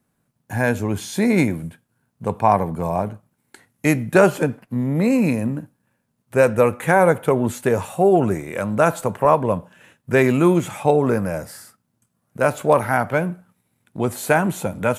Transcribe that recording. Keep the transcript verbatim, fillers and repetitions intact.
has received the power of God, it doesn't mean that their character will stay holy. And that's the problem. They lose holiness. That's what happened with Samson. That's